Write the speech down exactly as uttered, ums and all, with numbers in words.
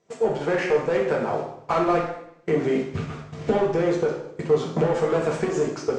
observational data now, unlike in the old days that it was more for metaphysics, that